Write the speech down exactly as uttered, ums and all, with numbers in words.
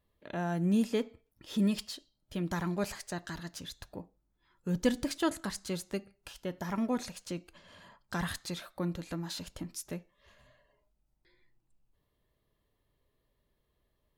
нийлээд хэнийгч тийм дарангуулагчаа гаргаж ирдэггүй. Удирдагч бол гарч ирдэг. Гэхдээ дарангуулагчийг гаргаж ирэхгүй төлөө маш их тэмцдэг.